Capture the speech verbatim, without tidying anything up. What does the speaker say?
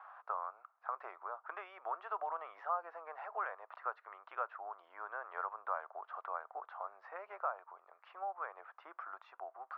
던 상태이고요. 근데 이 뭔지도 모르는 이상하게 생긴 해골 엔에프티가 지금 인기가 좋은 이유는 여러분도 알고 저도 알고 전 세계가 알고 있는 킹 오브 엔에프티 블루칩 오브